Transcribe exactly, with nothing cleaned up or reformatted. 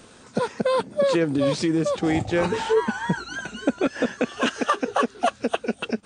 Jim, did you see this tweet, Jim?